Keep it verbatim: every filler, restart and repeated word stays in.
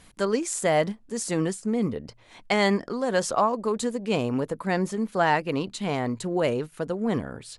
The least said, the soonest mended, and let us all go to the game with a crimson flag in each hand to wave for the winners.